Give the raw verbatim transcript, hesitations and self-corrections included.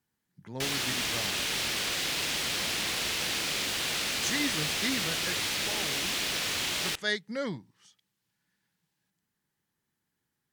Glory be to God. Jesus even exposed the fake news.